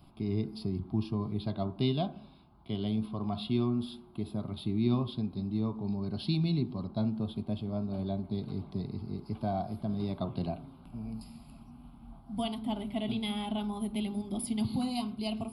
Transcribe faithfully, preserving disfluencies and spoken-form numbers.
que se dispuso esa cautela, que la información que se recibió se entendió como verosímil y por tanto se está llevando adelante este, esta, esta medida cautelar. Buenas tardes, Carolina Ramos de Telemundo. Si nos puede ampliar, por